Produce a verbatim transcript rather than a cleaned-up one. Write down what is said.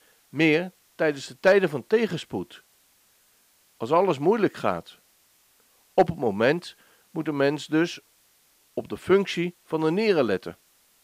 Meer tijdens de tijden van tegenspoed. Als alles moeilijk gaat. Op het moment moet de mens dus op de functie van de nieren letten.